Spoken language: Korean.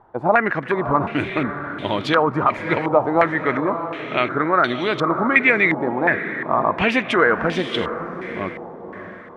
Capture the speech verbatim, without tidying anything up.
사람이 갑자기 변하면 어, 쟤 어디 아픈가 보다 생각할 수 있거든요. 아, 그런 건 아니고요. 저는 코미디언이기 때문에 아, 팔색조예요. 팔색조. 어,